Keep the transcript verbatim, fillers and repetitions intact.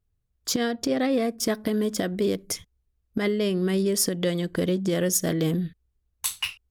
Ceng atira aye acaki me cabit maleng ma Yecu odonyo kwede i Jerucalem.